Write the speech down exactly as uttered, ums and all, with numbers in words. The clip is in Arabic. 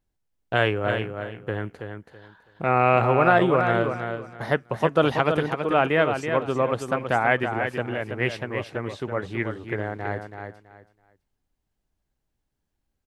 ايوه ايوه ايوه فهمت فهمت. آه هو انا ايوه انا بحب بفضل الحاجات اللي انت بتقول عليها، بس برضه اللي هو بستمتع عادي بالافلام الانيميشن وافلام السوبر هيروز وكده يعني عادي.